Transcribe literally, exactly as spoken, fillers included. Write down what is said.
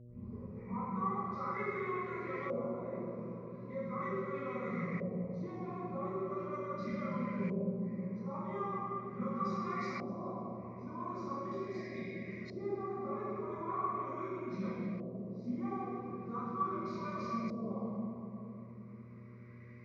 मात्र दलित लोग जो जन्म पाते हैं, ये दलित परिवार है, सी जड़े दलित परिवार झील बोली स्थानीय लोकसभा सांसद श्रीमती शर्मिष्ठी सेठी सी जड़े दलित परिवार निर्दयी झील सी जाजपुर लोकसभा सांसद।